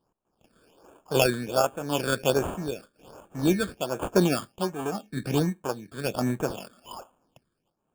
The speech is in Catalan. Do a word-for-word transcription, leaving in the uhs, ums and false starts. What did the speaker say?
La risata no reapareixia i ell estava escanyat pel dolor i prim per entregar en terra.